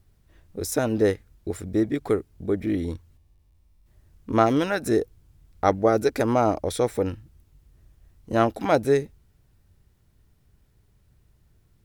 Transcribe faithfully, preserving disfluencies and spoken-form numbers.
osiane dɛ wofi baabi kor bodwiri. Maame no dze aboadze kɛmaa ɔsɔfo no. Nyankopɔn dze